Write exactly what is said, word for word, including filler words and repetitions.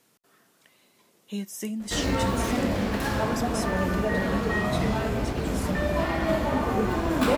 He had seen the shooters. That was whispered.